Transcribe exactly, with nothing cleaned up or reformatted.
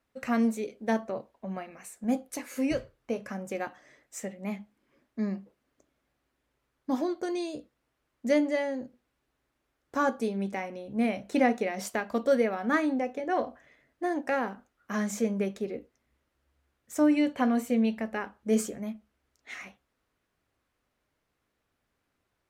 感じだと思います。めっちゃ冬って感じがするね。うん。まあ本当に全然パーティーみたいにね、キラキラしたことではないんだけど、なんか安心できる。そういう楽しみ方ですよね。はい。